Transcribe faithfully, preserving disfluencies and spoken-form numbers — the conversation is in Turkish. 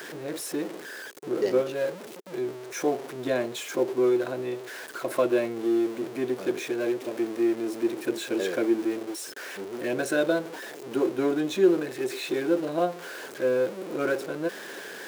hepsi böyle çok genç, çok böyle hani kafa dengi, birlikte evet. bir şeyler yapabildiğimiz, birlikte dışarı evet. çıkabildiğimiz. Hı hı. Yani mesela ben dördüncü yılım Eskişehir'de daha e, öğretmenler